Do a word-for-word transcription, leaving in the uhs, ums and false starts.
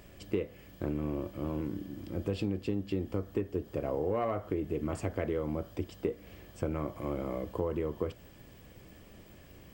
来てあの、うん、私のチンチン取ってと言ったら大泡食いでマサカリを持ってきてその氷を起こして。